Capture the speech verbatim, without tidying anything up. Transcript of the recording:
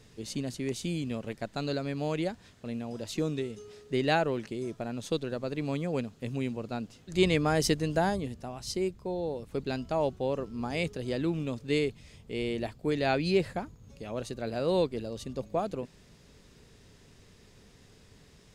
Vecinas y vecinos, rescatando la memoria con la inauguración de, del árbol que para nosotros era patrimonio, bueno, es muy importante. Tiene más de setenta años, estaba seco, fue plantado por maestras y alumnos de eh, la escuela vieja, que ahora se trasladó, que es la doscientos cuatro.